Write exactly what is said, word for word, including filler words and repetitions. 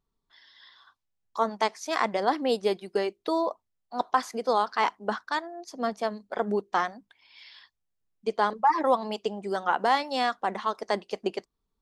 Konteksnya adalah meja juga itu ngepas gitu loh, kayak bahkan semacam rebutan, ditambah ruang meeting juga nggak banyak, padahal kita dikit-dikit